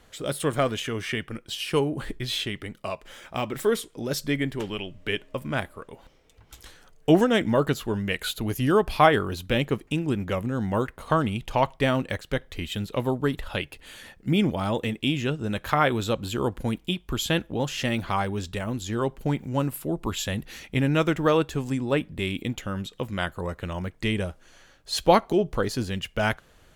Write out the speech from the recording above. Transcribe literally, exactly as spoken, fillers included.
So that's sort of how the show shaping show is shaping up. Uh, but first, let's dig into a little bit of macro. Overnight markets were mixed, with Europe higher as Bank of England Governor Mark Carney talked down expectations of a rate hike. Meanwhile, in Asia, the Nikkei was up zero point eight percent, while Shanghai was down zero point one four percent in another relatively light day in terms of macroeconomic data. Spot gold prices inched back